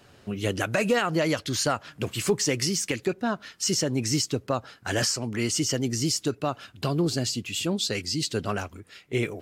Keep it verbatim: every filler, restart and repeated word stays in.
Il y a de la bagarre derrière tout ça, donc il faut que ça existe quelque part. Si ça n'existe pas à l'Assemblée, si ça n'existe pas dans nos institutions, ça existe dans la rue. Et